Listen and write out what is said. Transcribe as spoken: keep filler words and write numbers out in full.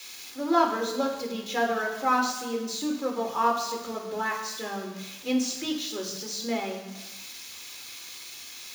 The lovers looked at each other across the insuperable obstacle of Blackstone in speechless dismay.